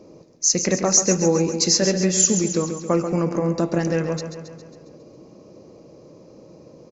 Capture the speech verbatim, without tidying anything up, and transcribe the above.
Se crepaste voi, ci sarebbe subito qualcuno pronto a prendere il vostro